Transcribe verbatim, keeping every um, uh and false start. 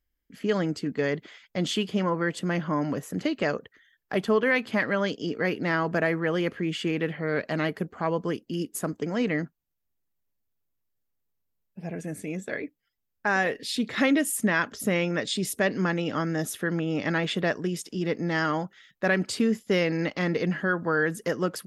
feeling too good, and she came over to my home with some takeout. I told her I can't really eat right now, but I really appreciated her and I could probably eat something later. I thought I was going to sneeze, sorry. Uh, she kind of snapped, saying that she spent money on this for me and I should at least eat it now, that I'm too thin, and in her words, it looks